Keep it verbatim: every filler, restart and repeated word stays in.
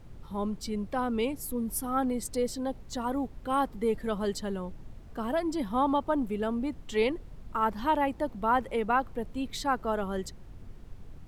हम चिन्तामे सुनसान स्टेशनक चारूकात देखि रहल छलहुँ कारण जे हम अपन विलम्बित ट्रेन आधा रातिक बाद अयबाक प्रतीक्षा कऽ रहल छलहुँ।